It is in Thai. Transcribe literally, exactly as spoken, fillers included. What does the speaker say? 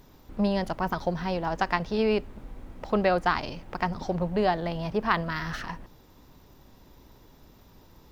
มีเงินจากประกันสังคมให้อยู่แล้วจากการที่คุณเบลจ่ายประกันสังคมทุกเดือนอะไรเงี้ยที่ผ่านมาค่ะ